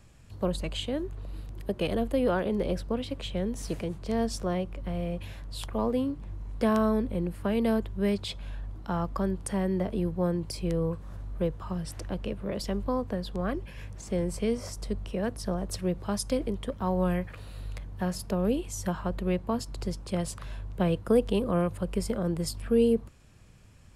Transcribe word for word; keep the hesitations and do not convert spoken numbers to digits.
explore section. Okay, and after you are in the explore sections, you can just like a uh, scrolling down and find out which uh, content that you want to repost. Okay, for example, this one, since it's too cute, so let's repost it into our uh, story. So how to repost is just by clicking or focusing on this three